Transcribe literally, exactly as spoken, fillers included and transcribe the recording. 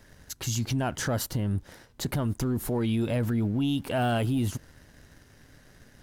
because you cannot trust him to come through for you every week. Uh, he's